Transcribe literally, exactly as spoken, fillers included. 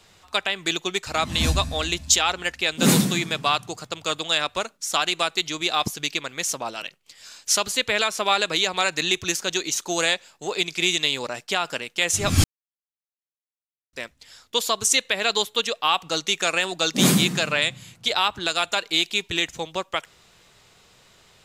आपका टाइम बिल्कुल भी खराब नहीं होगा। ओनली चार मिनट के अंदर दोस्तों ये मैं बात को खत्म कर दूंगा। यहाँ पर सारी बातें जो भी आप सभी के मन में सवाल आ रहे हैं। सबसे पहला सवाल है भैया, हमारा दिल्ली पुलिस का जो स्कोर है वो इंक्रीज नहीं हो रहा है, क्या करें, कैसे हम हैं? तो सबसे पहला दोस्तों जो आप गलती कर रहे हैं वो गलती ये कर रहे हैं कि आप लगातार एक ही प्लेटफॉर्म पर